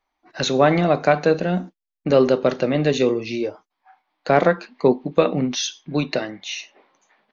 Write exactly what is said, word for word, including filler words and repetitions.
Es guanya la càtedra del Departament de Geologia, càrrec que ocupa uns vuit anys.